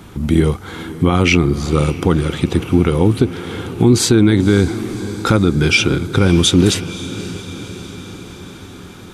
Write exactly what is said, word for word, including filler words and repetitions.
bio važan za polje arhitekture ovde, on se negde, kada beše, krajem osamdesetih